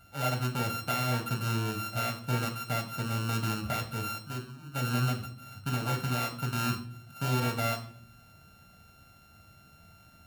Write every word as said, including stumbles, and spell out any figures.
a lot of people aspire to do uh, creative stuff and then maybe in practice they limit, you know, working out to be creative at